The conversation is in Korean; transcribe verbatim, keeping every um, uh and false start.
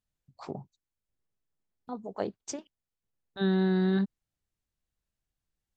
구. 아, 뭐가 있지? 음,